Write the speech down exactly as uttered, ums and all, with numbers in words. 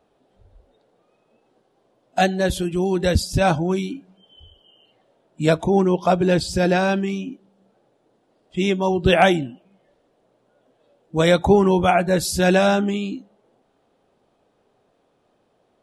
أن سجود السهو يكون قبل السلام في موضعين، ويكون بعد السلام